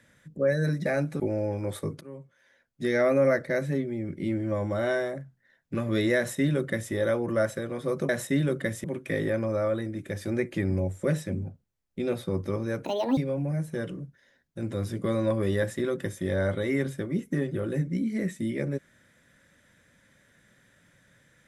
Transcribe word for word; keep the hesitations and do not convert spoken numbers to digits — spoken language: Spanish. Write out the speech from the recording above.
Después del llanto, como nosotros llegábamos a la casa y mi, y mi mamá nos veía así, lo que hacía era burlarse de nosotros, así lo que hacía porque ella nos daba la indicación de que no fuésemos y nosotros de atrás íbamos a hacerlo. Entonces cuando nos veía así, lo que hacía era reírse, ¿viste? Yo les dije, sigan de